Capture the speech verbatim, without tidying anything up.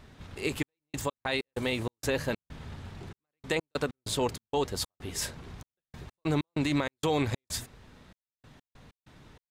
Ik weet niet wat hij ermee wil zeggen. Ik denk dat het een soort boodschap is. Van de man die mijn zoon heeft